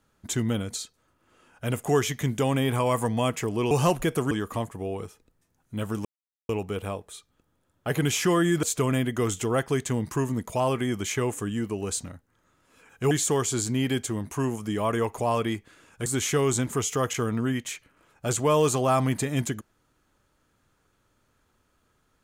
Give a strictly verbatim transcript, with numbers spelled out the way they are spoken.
two minutes. And of course, you can donate however much or little will help get the reel you're comfortable with. And every little bit helps. I can assure you that donated goes directly to improving the quality of the show for you, the listener. It will be resources needed to improve the audio quality, as the show's infrastructure and reach, as well as allow me to integrate